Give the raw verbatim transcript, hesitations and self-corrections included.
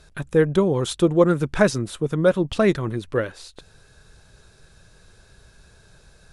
At their door stood one of the peasants with a metal plate on his breast.